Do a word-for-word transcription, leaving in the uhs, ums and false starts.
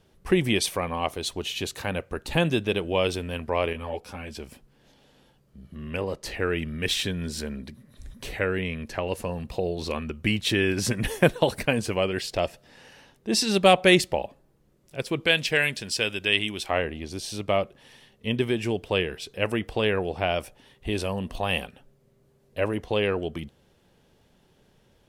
previous front office, which just kind of pretended that it was and then brought in all kinds of military missions and carrying telephone poles on the beaches and, and all kinds of other stuff. This is about baseball. That's what Ben Cherington said the day he was hired. He goes, this is about individual players. Every player will have his own plan. Every player will be